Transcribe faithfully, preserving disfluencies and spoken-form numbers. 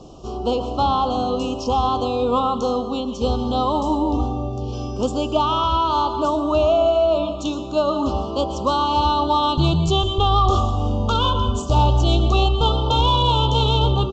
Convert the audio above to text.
They follow each other on the wind, you know, 'cause they got nowhere to go. That's why I want you to know